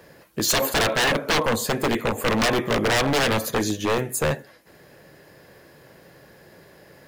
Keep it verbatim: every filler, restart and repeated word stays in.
Il software aperto consente di conformare i programmi alle nostre esigenze